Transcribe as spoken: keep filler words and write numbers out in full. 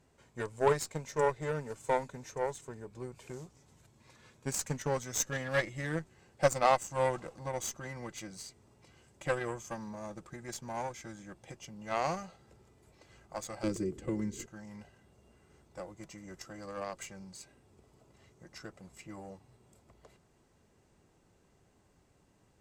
your voice control here and your phone controls for your Bluetooth. This controls your screen right here. Has an off-road little screen which is carryover from uh, the previous model. Shows you your pitch and yaw. Also has a towing screen that will get you your trailer options, your trip and fuel.